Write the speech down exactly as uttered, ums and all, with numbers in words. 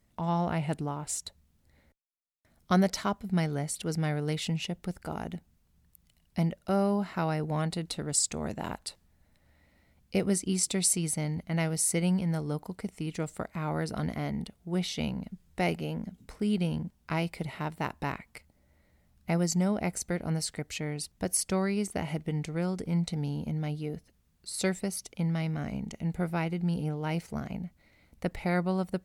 all I had lost. On the top of my list was my relationship with God. And oh, how I wanted to restore that. It was Easter season, and I was sitting in the local cathedral for hours on end, wishing, begging, pleading I could have that back. I was no expert on the scriptures, but stories that had been drilled into me in my youth surfaced in my mind and provided me a lifeline, the parable of the